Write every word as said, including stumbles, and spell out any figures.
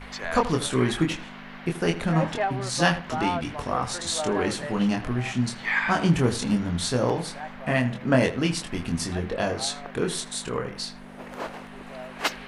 a couple of stories which, if they cannot exactly be classed as stories of haunting apparitions, are interesting in themselves and may at least be considered as ghost stories.